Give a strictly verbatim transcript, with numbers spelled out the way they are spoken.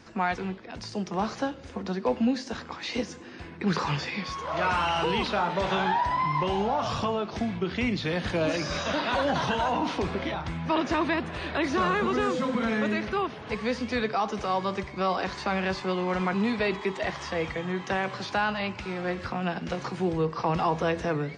Maar toen ik stond te wachten voordat ik op moest, dacht ik, oh shit, ik moet gewoon als eerst. Ja, Lisa, wat een belachelijk goed begin, zeg. Uh, ik, ongelooflijk, ja. Ik vond het zo vet en ik zei helemaal zo. Wat echt tof. Ik wist natuurlijk altijd al dat ik wel echt zangeres wilde worden, maar nu weet ik het echt zeker. Nu ik daar heb gestaan één keer, weet ik gewoon, uh, dat gevoel wil ik gewoon altijd hebben.